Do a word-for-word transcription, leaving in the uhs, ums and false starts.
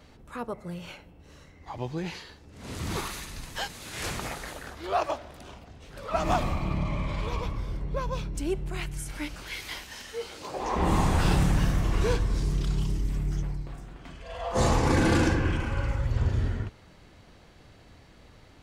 Probably. Probably? Lava! Lava! Lava! Lava! Deep breaths, Franklin.